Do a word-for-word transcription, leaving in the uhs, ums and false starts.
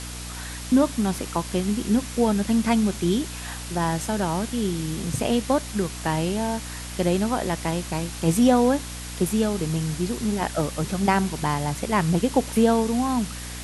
Nước nó sẽ có cái vị nước cua nó thanh thanh một tí, và sau đó thì sẽ vớt được cái cái đấy nó gọi là cái cái cái riêu ấy, cái riêu để mình ví dụ như là ở ở trong đam của bà là sẽ làm mấy cái cục riêu đúng không?